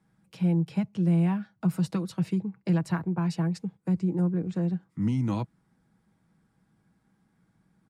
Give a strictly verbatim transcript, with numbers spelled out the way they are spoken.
Kan en kat lære at forstå trafikken, eller tager den bare chancen? Hvad er din oplevelse af det? Min op